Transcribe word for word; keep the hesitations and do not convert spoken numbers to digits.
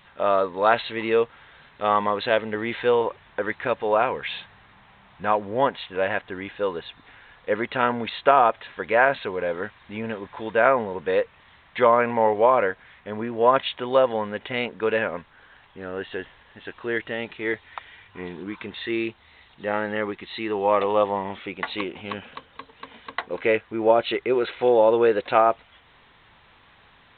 uh, the last video, um, I was having to refill every couple hours. Not once did I have to refill this. Every time we stopped for gas or whatever, the unit would cool down a little bit, drawing more water, and we watched the level in the tank go down. You know, it's a, it's a clear tank here, and we can see down in there, we could see the water level. I don't know if you can see it here. Okay, we watch it. It was full all the way to the top.